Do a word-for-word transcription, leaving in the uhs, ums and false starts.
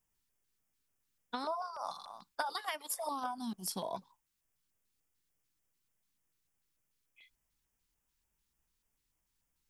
哦，那那还不错啊，那还不错。